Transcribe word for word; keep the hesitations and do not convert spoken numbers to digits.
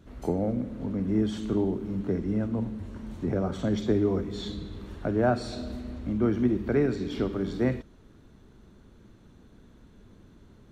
com o ministro interino de Relações Exteriores. Aliás, em dois mil e treze, senhor presidente,